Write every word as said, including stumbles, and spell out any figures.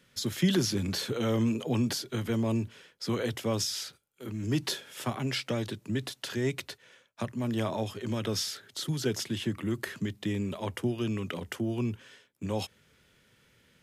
so viele sind. Und wenn man so etwas mitveranstaltet, mitträgt, hat man ja auch immer das zusätzliche Glück, mit den Autorinnen und Autoren noch